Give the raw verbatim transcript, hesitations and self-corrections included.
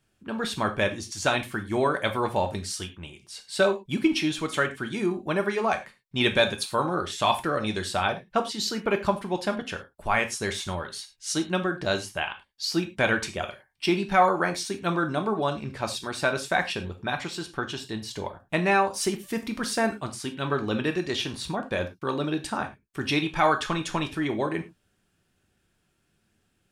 Number Smart Bed is designed for your ever-evolving sleep needs, so you can choose what's right for you whenever you like. Need a bed that's firmer or softer on either side? Helps you sleep at a comfortable temperature. Quiets their snores. Sleep Number does that. Sleep better together. J D Power ranks Sleep Number number one in customer satisfaction with mattresses purchased in-store. And now, save fifty percent on Sleep Number limited edition Smart Bed for a limited time. For J D Power twenty twenty-three award